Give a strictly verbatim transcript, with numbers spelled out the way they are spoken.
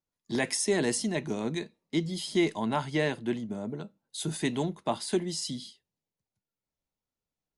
L'accès à la synagogue, édifiée en arrière de l'immeuble, se fait donc par celui-ci.